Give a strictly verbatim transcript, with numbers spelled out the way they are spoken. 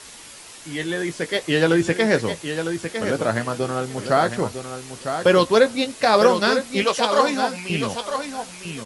Y él le dice que y ella le dice, ¿qué es eso? Y ella le dice, ¿qué es eso? Le traje McDonald's al muchacho. Pero tú eres bien cabrón, ¿ah? Y los otros hijos míos.